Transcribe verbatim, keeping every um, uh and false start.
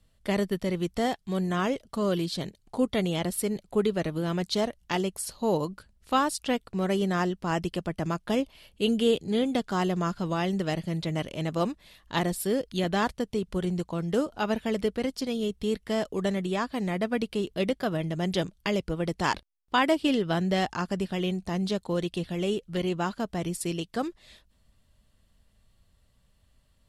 கருத்து தெரிவித்த முன்னாள் கோலிஷன் கூட்டணி அரசின் குடிவரவு அமைச்சர் அலெக்ஸ் ஹோக், ஃபாஸ்ட் ட்ராக் முறையினால் பாதிக்கப்பட்ட மக்கள் இங்கே நீண்ட காலமாக வாழ்ந்து வருகின்றனர் எனவும் அரசு யதார்த்தத்தை புரிந்து கொண்டு அவர்களது பிரச்சினையை தீர்க்க உடனடியாக நடவடிக்கை எடுக்க வேண்டுமென்றும் அழைப்பு விடுத்தார். படகில் வந்த அகதிகளின் தஞ்ச கோரிக்கைகளை விரைவாக பரிசீலிக்கும்